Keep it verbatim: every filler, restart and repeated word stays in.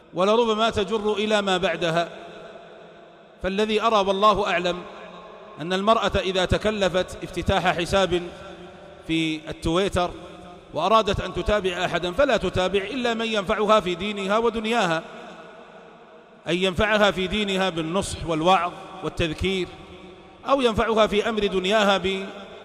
ولربما تجر إلى ما بعدها. فالذي أرى والله أعلم أن المرأة إذا تكلفت افتتاح حساب في التويتر وأرادت أن تتابع أحدا فلا تتابع إلا من ينفعها في دينها ودنياها، أي ينفعها في دينها بالنصح والوعظ والتذكير، أو ينفعها في أمر دنياها